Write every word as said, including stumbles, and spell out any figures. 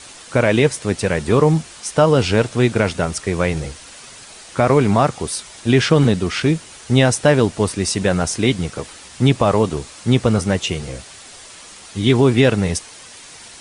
Королевство Теродерум стало жертвой гражданской войны. Король Маркус, лишенный души, не оставил после себя наследников ни по роду, ни по назначению. Его верные